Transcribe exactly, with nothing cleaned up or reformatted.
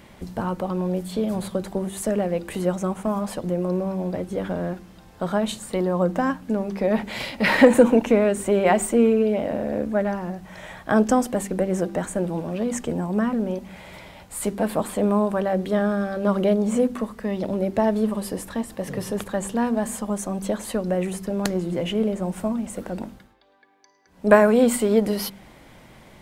Par rapport à mon métier, on se retrouve seul avec plusieurs enfants hein, sur des moments, on va dire, euh, rush, c'est le repas. Donc euh, donc euh, c'est assez euh, voilà, intense parce que ben, les autres personnes vont manger, ce qui est normal, mais c'est pas forcément voilà, bien organisé pour qu'on n'ait pas à vivre ce stress, parce que ce stress-là va se ressentir sur ben, justement les usagers, les enfants, et c'est pas bon. Bah oui, essayer de...